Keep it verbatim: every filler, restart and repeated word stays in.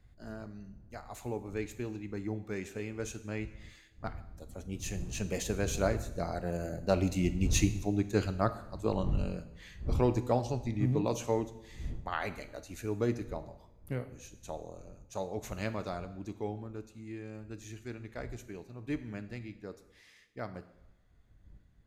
Um, ja, afgelopen week speelde hij bij Jong P S V een wedstrijd mee. Maar dat was niet zijn, zijn beste wedstrijd. Daar, uh, daar liet hij het niet zien, vond ik, tegen N A C. Had wel een, uh, een grote kans nog die hij op de lat schoot. Maar ik denk dat hij veel beter kan nog. Ja. Dus het zal, uh, het zal ook van hem uiteindelijk moeten komen dat hij, uh, dat hij zich weer in de kijker speelt. En op dit moment denk ik dat ja, met